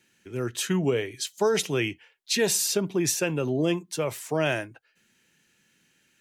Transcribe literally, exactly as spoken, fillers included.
There are two ways. Firstly, just simply send a link to a friend.